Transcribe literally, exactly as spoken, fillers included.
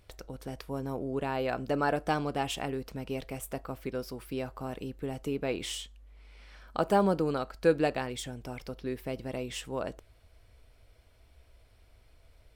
ott lett volna órája, de már a támadás előtt megérkeztek a filozófia kar épületébe is. A támadónak több legálisan tartott lőfegyvere is volt.